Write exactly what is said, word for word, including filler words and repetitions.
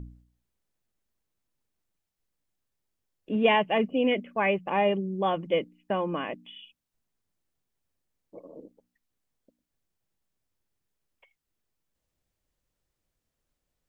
Yes, I've seen it twice. I loved it so much.